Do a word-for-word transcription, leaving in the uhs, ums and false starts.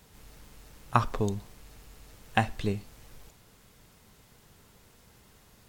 apple, epli.